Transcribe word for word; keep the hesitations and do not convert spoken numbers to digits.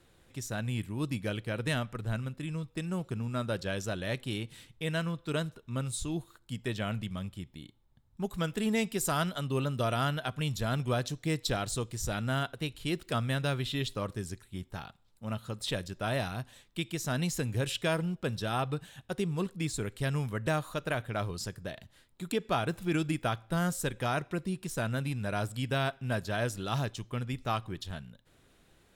ਕਿਸਾਨੀ ਰੋਹ ਦੀ ਗੱਲ ਕਰਦਿਆਂ ਪ੍ਰਧਾਨ ਮੰਤਰੀ ਨੂੰ ਤਿੰਨੋਂ ਕਾਨੂੰਨਾਂ ਦਾ ਜਾਇਜ਼ਾ ਲੈ ਕੇ ਇਹਨਾਂ ਨੂੰ ਤੁਰੰਤ ਮਨਸੂਖ ਕੀਤੇ ਜਾਣ ਦੀ ਮੰਗ ਕੀਤੀ। ਮੁੱਖ ਮੰਤਰੀ ਨੇ ਕਿਸਾਨ ਅੰਦੋਲਨ ਦੌਰਾਨ ਆਪਣੀ ਜਾਨ ਗਵਾ ਚੁੱਕੇ ਚਾਰ ਸੌ ਕਿਸਾਨਾਂ ਅਤੇ ਖੇਤ ਕਾਮਿਆਂ ਦਾ ਵਿਸ਼ੇਸ਼ ਤੌਰ ਤੇ ਜ਼ਿਕਰ ਕੀਤਾ। ਉਨ੍ਹਾਂ ਖਦਸ਼ਾ ਜਤਾਇਆ ਕਿ ਕਿਸਾਨੀ ਸੰਘਰਸ਼ ਕਾਰਨ ਪੰਜਾਬ ਅਤੇ ਮੁਲਕ ਦੀ ਸੁਰੱਖਿਆ ਨੂੰ ਵੱਡਾ ਖਤਰਾ ਖੜਾ ਹੋ ਸਕਦਾ ਹੈ, ਕਿਉਂਕਿ ਭਾਰਤ ਵਿਰੋਧੀ ਤਾਕਤਾਂ ਸਰਕਾਰ ਪ੍ਰਤੀ ਕਿਸਾਨਾਂ ਦੀ ਨਾਰਾਜ਼ਗੀ ਦਾ ਨਾਜਾਇਜ਼ ਲਾਹਾ ਚੁੱਕਣ ਦੀ ਤਾਕ ਵਿੱਚ ਹਨ।